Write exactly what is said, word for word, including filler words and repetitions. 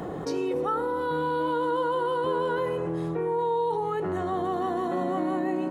Divine, oh night,